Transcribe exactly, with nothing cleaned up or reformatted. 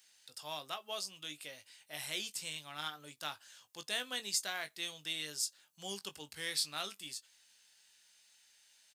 at all. That wasn't like a, a hate thing or anything like that. But then when he started doing these multiple personalities,